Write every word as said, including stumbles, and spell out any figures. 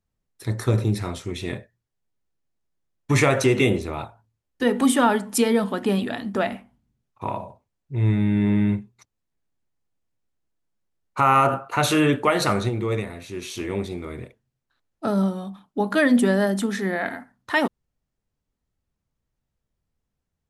在客厅常出现，不需要接电是吧？对，不需要接任何电源。对，好，嗯，它它是观赏性多一点还是实用性多一点？呃，我个人觉得就是。